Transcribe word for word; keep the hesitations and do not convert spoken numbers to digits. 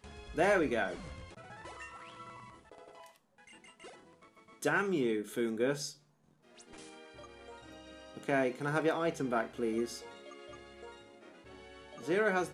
There we go. Damn you, Foongus. Okay, can I have your item back, please? Zero has